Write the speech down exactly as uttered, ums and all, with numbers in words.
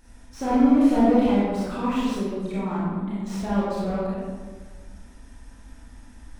Suddenly the feathered head was cautiously withdrawn, and the spell was broken.